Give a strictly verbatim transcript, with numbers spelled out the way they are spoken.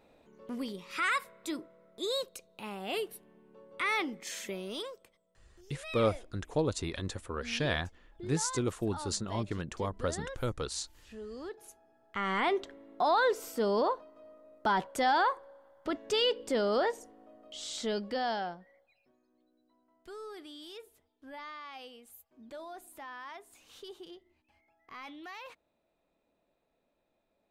We have to eat eggs and drink. If birth and quality enter for a share, this still affords us an argument to our present purpose. Fruits and also butter, potatoes, sugar. Puris, rice, dosas, and my